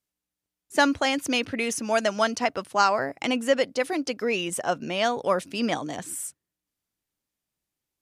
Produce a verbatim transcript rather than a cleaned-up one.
Some plants may produce more than one type of flower and exhibit different degrees of male or femaleness.